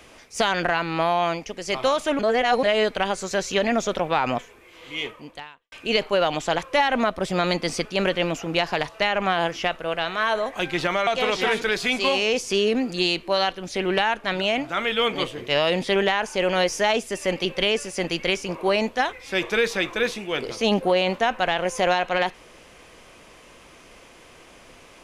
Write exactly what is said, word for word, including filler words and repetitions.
San Ramón, yo qué sé, todos esos lugares de otras asociaciones nosotros vamos. Bien. Y después vamos a las termas, próximamente en septiembre tenemos un viaje a las termas ya programado. Hay que llamar a los tres tres cinco. Sí, sí, y puedo darte un celular también. Dámelo entonces. Te doy un celular, cero nueve seis, sesenta y tres, sesenta y tres cincuenta. sesenta y tres, sesenta y tres cincuenta. cincuenta para reservar para las